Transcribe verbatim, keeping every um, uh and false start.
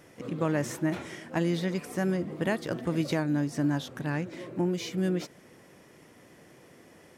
i bolesne, ale jeżeli chcemy brać odpowiedzialność za nasz kraj, my musimy myśleć